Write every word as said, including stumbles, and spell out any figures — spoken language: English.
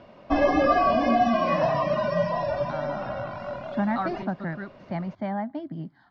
Join our, our Facebook, Facebook group, group, Sammy Say Alive Maybe.